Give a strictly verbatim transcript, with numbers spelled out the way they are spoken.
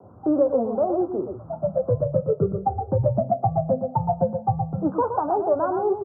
en Belgique. Y justamente, mami,